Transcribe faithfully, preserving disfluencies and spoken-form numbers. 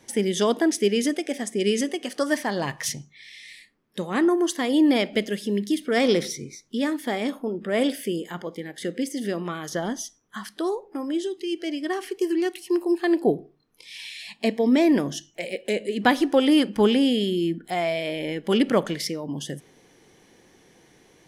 στηριζόταν, στηρίζεται και θα στηρίζεται και αυτό δεν θα αλλάξει. Το αν όμως θα είναι πετροχημικής προέλευσης ή αν θα έχουν προέλθει από την αξιοποίηση της βιομάζας, αυτό νομίζω ότι περιγράφει τη δουλειά του χημικού μηχανικού. Επομένως, ε, ε, υπάρχει πολύ, πολύ, ε, πολύ πρόκληση όμως εδώ.